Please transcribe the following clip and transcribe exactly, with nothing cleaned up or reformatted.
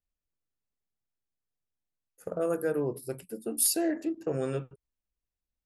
Fala, garotos. Aqui tá tudo certo, então, mano.